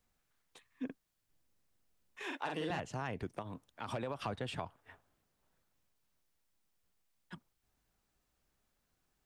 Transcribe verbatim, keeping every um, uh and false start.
อันนี้แหละใช่ถูกต้องอ่ะเขาเรียกว่า culture shock